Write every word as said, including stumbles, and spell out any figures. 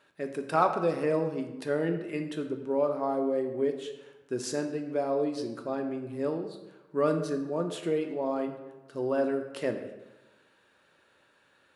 At the top of the hill, he turned into the broad highway which, descending valleys and climbing hills, runs in one straight line to Letterkenny.